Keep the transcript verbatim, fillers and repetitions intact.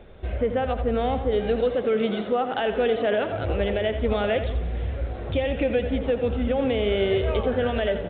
C'est ça forcément, c'est les deux grosses pathologies du soir, alcool et chaleur, les malaises qui vont avec. Quelques petites contusions, mais essentiellement malaises.